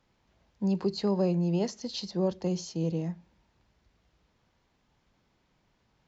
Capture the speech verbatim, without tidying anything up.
непутевая невеста четвертая серия